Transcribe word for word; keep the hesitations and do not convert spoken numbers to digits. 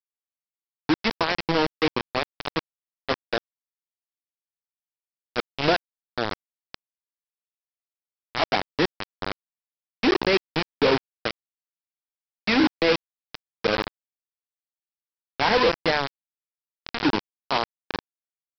I wrote down